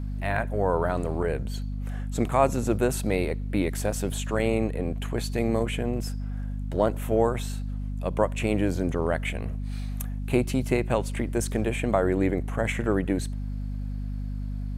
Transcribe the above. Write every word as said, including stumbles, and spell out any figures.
at or around the ribs. Some causes of this may be excessive strain in twisting motions, blunt force, abrupt changes in direction. K T tape helps treat this condition by relieving pressure to reduce